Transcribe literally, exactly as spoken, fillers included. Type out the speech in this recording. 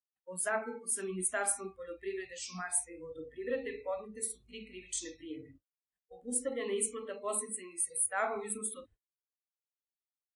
o zakupu sa Ministarstvom poljoprivrede, šumarstva i vodoprivrede podnete su tri krivične prijave. Obustavljena je isplata podsticajnih sredstava u iznosu od